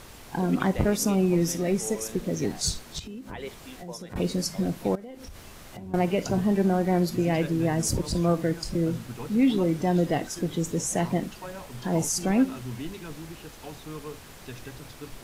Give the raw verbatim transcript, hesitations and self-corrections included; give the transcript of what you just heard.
Um, I personally use Lasix because it's cheap, and so patients can afford it. And when I get to one hundred milligrams B I D, I switch them over to usually Demodex, which is the second highest strength.